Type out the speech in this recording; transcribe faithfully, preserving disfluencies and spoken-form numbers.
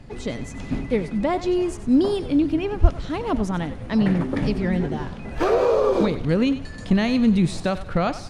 options. There's veggies, meat, and you can even put pineapples on it. I mean, if you're into that. Wait, really? Can I even do stuffed crust?